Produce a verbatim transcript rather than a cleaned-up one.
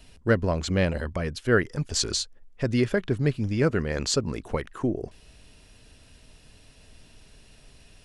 Reblong's manner, by its very emphasis, had the effect of making the other man suddenly quite cool.